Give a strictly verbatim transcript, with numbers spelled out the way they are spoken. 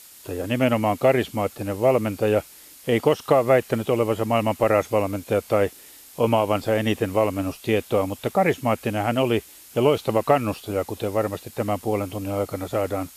Ja nimenomaan karismaattinen valmentaja, ei koskaan väittänyt olevansa maailman paras valmentaja tai omaavansa eniten valmennustietoa, mutta karismaattinen hän oli ja loistava kannustaja, kuten varmasti tämän puolen tunnin aikana saadaan